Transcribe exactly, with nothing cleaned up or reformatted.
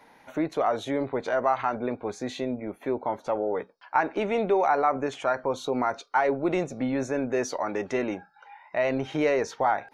free to assume whichever handling position you feel comfortable with. And even though I love this tripod so much, I wouldn't be using this on the daily. And here is why.